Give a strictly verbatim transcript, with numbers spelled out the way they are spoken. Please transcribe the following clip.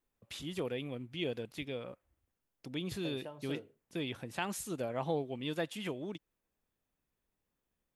啤酒的英文 beer 的这个读音是有对很相似的，然后我们又在居酒屋里。